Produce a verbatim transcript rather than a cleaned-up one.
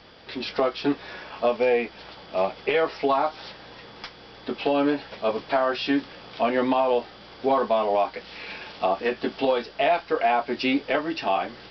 construction of a uh, air flap deployment of a parachute on your model water bottle rocket. Uh, it deploys after apogee every time.